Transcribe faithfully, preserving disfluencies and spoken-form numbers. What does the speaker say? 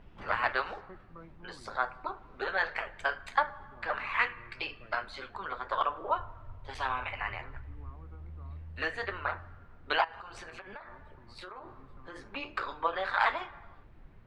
واحد مو للصغاطة بملكة تطب كم حقي أمثلكم لغة تقربوا تسامع معنا نعم لذا دم بلعتكم سنفنا سرو هزبي قبل خالي